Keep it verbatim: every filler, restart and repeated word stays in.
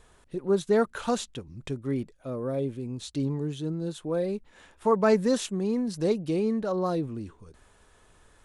It was their custom to greet arriving steamers in this way, for by this means they gained a livelihood.